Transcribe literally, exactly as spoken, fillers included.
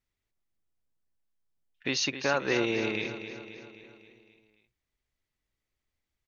Física de...